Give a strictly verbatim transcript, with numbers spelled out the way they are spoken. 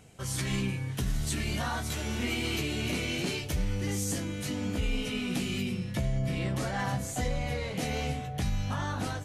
Sweet, sweethearts for me. Listen to me, hear what I say.